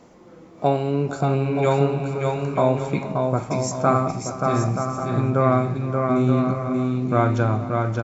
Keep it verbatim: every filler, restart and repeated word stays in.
Ong Kang Yong Taufik Batista and Indra Raja